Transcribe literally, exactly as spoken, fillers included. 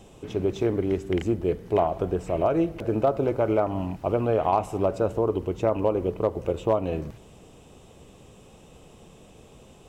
decembrie este zi de plată de salarii. Din datele care le-am avem noi astăzi la această oră, după ce am luat legătura cu persoane